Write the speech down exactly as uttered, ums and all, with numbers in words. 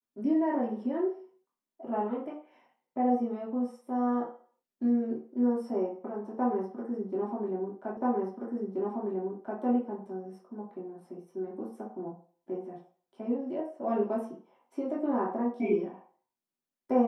de una religión, realmente, pero sí me gusta, mm, no sé, pronto también es porque soy de una familia muy católica, entonces como que no sé, sí me gusta como pensar que hay un Dios o algo así. Siento que me da Sí. tranquilidad,